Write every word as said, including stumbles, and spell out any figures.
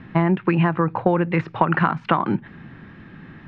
and we have recorded this podcast on.